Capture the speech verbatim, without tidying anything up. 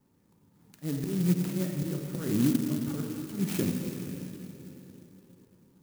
And then you can't be afraid of persecution.